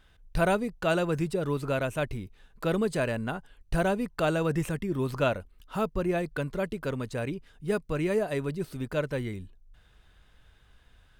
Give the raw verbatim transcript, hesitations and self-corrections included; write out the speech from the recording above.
ठराविक कालावधीच्या रोजगारासाठी कर्मचाऱ्यांना ठराविक कालावधीसाठी रोजगार हा पर्याय कंत्राटी कर्मचारी या पर्यायाऐवजी स्वीकारता येईल.